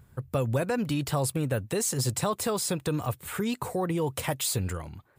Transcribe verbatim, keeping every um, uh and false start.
But WebMD tells me that this is a telltale symptom of precordial catch syndrome,